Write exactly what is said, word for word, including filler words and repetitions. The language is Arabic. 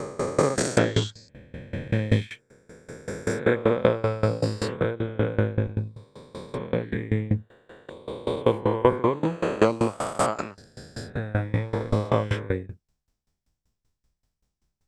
يلا